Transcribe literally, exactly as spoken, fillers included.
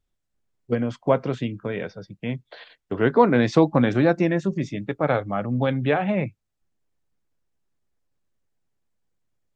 buenos cuatro o cinco días. Así que yo creo que con eso, con eso ya tiene suficiente para armar un buen viaje.